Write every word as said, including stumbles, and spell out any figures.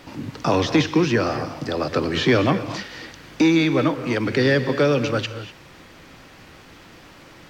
als discos i a, i a la televisió, no? I, bueno, i en aquella època doncs vaig